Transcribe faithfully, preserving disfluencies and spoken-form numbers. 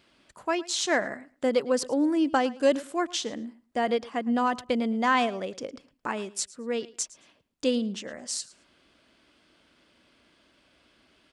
quite sure that it was only by good fortune that it had not been annihilated by its great, dangerous